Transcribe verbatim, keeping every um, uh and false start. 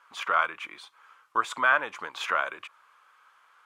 strategies, risk management strategies.